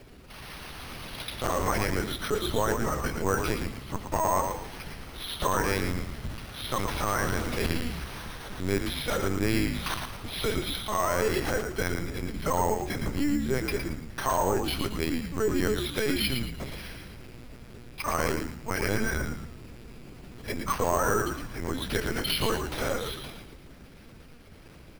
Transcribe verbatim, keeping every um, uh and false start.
Uh, my name is Chris White, and I've been working for Bob starting sometime in the mid seventies, since I had been involved in music in college with the radio station. I went in and inquired and was given a short test.